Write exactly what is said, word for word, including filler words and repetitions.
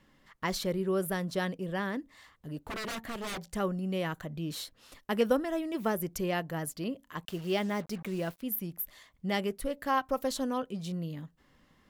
Aciarirwo Zanjan, Iran, agikurira Karaj tauni-inĩ ya Kadish. Agithomera University ya Ghazni, akigĩa na degree ya physics na agĩtuĩka professional engineer.